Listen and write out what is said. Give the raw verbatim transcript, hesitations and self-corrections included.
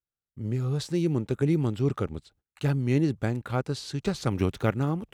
مےٚ ٲس نہٕ یہ منتقلی منظور کٔرمٕژ۔ کیٛاہ میٲنس بینک کھاتس سۭتۍ چھا سمجھوتہٕ کرنہٕ آمُت؟